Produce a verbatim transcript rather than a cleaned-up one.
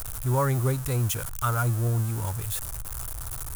You are in great danger, and I warn you of it.